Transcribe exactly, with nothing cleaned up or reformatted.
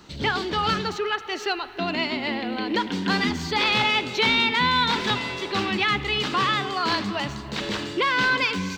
Dondolando sulla stessa mattonella, no, non essere geloso, siccome gli altri fanno a questo, non è